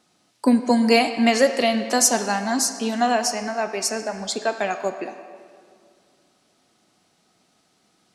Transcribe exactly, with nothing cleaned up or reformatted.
Compongué més de trenta sardanes i una desena de peces de música per a cobla.